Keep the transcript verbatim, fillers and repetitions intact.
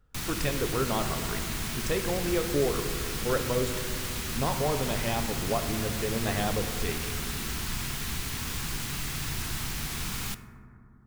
Pretend that we're not hungry. To take only a quarter, or at most, not more than a half of what we have been in the habit of taking.